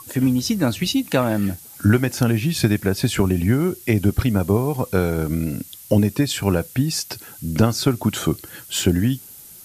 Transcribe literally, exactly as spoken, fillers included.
féminicide d'un suicide quand même. Le médecin légiste s'est déplacé sur les lieux et de prime abord, euh, on était sur la piste d'un seul coup de feu, celui